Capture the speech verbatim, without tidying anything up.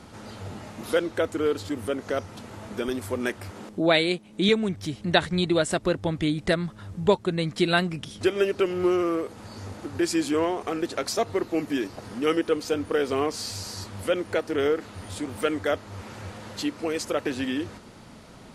vingt-quatre heures sur vingt-quatre danañ fa nekk. waaye yemuñ ci ndax ñii di waa sapeur pompier itam bokk nañ ci lang gi. jël nañu itam décision ànd ci ak sapeur pompier ñoom itam seen présence vingt-quatre heures sur vingt-quatre ci point stratégique yi.